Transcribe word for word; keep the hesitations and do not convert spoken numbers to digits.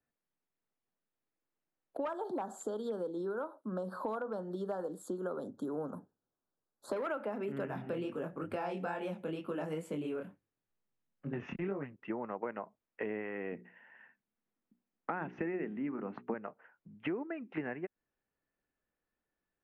¿Cuál es la serie de libros mejor vendida del siglo veintiuno? Seguro que has visto las Mm, películas, porque hay varias películas de ese libro. del siglo veintiuno, bueno, eh, ah, serie de libros, bueno, yo me inclinaría